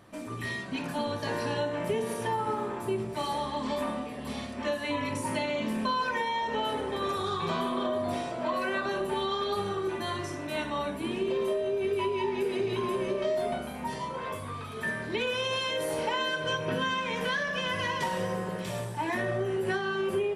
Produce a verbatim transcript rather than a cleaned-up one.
Because I've heard this song before. The lyrics say forevermore, forevermore those memories. Please have them played again and guide it